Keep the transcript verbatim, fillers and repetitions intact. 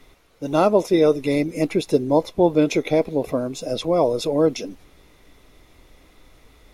The novelty of the game interested multiple venture capital firms as well as Origin.